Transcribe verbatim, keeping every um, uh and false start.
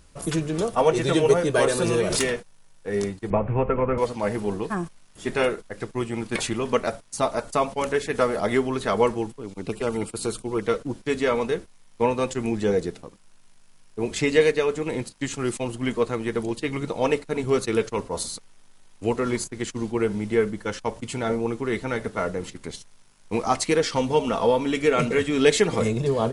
কিছুর জন্য আমার যেটা মনে হয় পার্সোনালি যে এই যে বাধ্যবাধকতার কথা মাহি বললো সেটার একটা প্রয়োজনীয়তা ছিল, বাট অ্যাট সাম পয়েন্টে সেটা আমি আগেও বলেছি আবার বলবো এবং এটাকে আমি এমফাসাইজ করবো, এটা উঠতে যে আমাদের গণতন্ত্রের মূল জায়গায় যেতে হবে এবং সেই জায়গায় যাওয়ার জন্য ইনস্টিটিউশনাল রিফর্মসগুলির কথা আমি যেটা বলছি এগুলো কিন্তু অনেকখানি হয়েছে ইলেকট্রাল প্রসেসে, ভোটার লিস্ট থেকে শুরু করে মিডিয়ার বিকাশ সবকিছু নিয়ে আমি মনে করি এখানে একটা প্যারাডাইম শিফট এসেছে এবং আজকে এটা সম্ভব না আওয়ামী লীগের আন্ডারে যদি ইলেকশন হয়